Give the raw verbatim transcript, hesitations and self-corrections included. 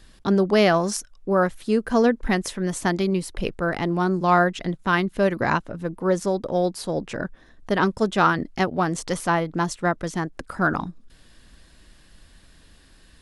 On the whales were a few colored prints from the Sunday newspaper and one large and fine photograph of a grizzled old soldier that Uncle John at once decided must represent the colonel.